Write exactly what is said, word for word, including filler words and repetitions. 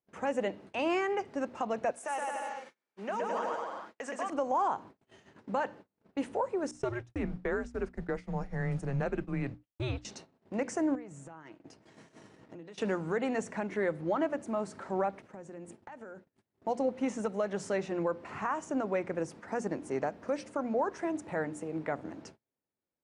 president and to the public that said no one is above the law. But before he was subject to the embarrassment of congressional hearings and inevitably impeached, Nixon resigned. In addition to ridding this country of one of its most corrupt presidents ever, multiple pieces of legislation were passed in the wake of his presidency that pushed for more transparency in government.